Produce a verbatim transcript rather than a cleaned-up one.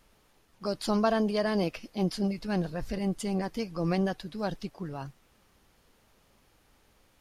Gotzon Barandiaranek entzun dituen erreferentziengatik gomendatu du artikulua.